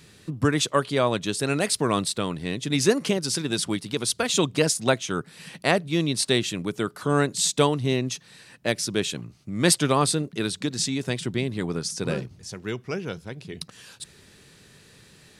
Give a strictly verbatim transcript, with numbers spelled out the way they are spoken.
British archaeologist and an expert on Stonehenge, and he's in Kansas City this week to give a special guest lecture at Union Station with their current Stonehenge exhibition. Mister Dawson, it is good to see you. Thanks for being here with us today. Well, it's a real pleasure. Thank you.